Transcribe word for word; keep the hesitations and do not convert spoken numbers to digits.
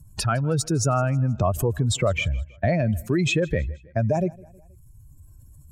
Timeless design and thoughtful construction, and free shipping. And that